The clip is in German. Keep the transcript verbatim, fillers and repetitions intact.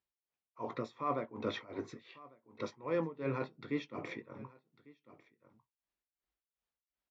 Auch das Fahrwerk unterscheidet sich. Das neue Modell hat Drehstabfedern.